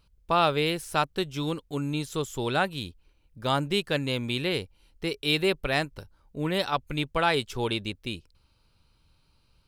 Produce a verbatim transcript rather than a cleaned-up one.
भावे सत्त जून उन्नी सौ सोलां गी गांधी कन्नै मिले ते एह्‌दे परैंत्त उ'नें अपनी पढ़ाई छोड़ी दित्ती।